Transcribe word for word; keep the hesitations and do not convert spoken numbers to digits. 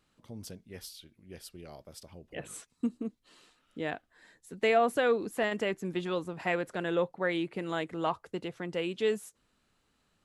content. Yes, yes, we are. That's the whole point. Yes. Yeah. So they also sent out some visuals of how it's going to look, where you can like lock the different ages.